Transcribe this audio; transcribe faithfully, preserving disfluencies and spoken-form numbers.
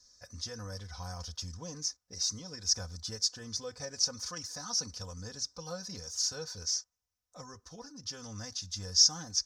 and generated high-altitude winds, this newly discovered jet stream is located some three thousand kilometres below the Earth's surface. A report in the journal Nature Geoscience